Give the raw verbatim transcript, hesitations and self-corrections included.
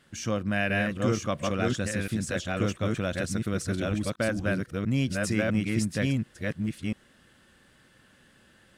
sor, mert egy körkapcsolás lesz, egy fintes állós kapcsolás lesz a következő húsz percben. Négy cég, négy fintek.